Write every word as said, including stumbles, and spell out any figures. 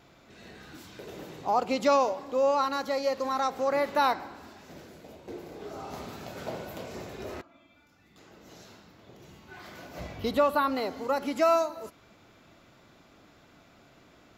और खींचो, टो आना चाहिए तुम्हारा फोरहेड तक। खींचो सामने, पूरा खींचो।